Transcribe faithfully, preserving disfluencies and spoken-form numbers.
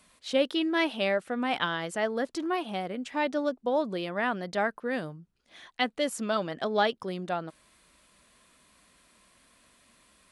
Shaking my hair from my eyes, I lifted my head and tried to look boldly around the dark room. At this moment, a light gleamed on the